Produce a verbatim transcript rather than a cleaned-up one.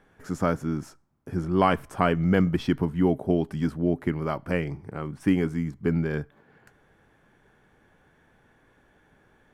exercises his lifetime membership of York Hall to just walk in without paying, um, seeing as he's been there